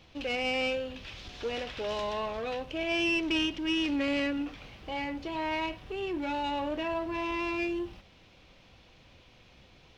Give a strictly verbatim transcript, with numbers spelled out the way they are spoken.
day when a quarrel came between them, and Jack he rode away.